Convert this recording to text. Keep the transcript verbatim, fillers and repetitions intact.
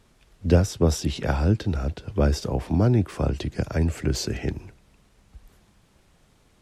Das, was sich erhalten hat, weist auf mannigfaltige Einflüsse hin.